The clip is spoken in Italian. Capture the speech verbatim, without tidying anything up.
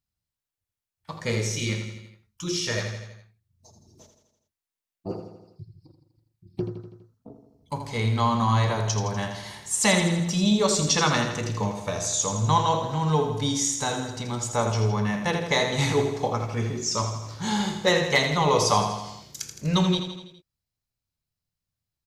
Ok, sì, touché. Ok, no, no, hai ragione. Senti, io sinceramente ti confesso, non ho- non l'ho vista l'ultima stagione perché mi ero un po' arreso. Perché non lo so, non mi